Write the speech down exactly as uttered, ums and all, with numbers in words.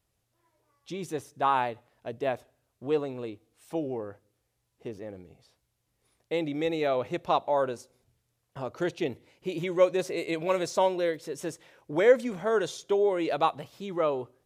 Jesus died a death willingly for his enemies. Andy Mineo, a hip-hop artist, a Christian, he, he wrote this in one of his song lyrics. It says, "Where have you heard a story about the hero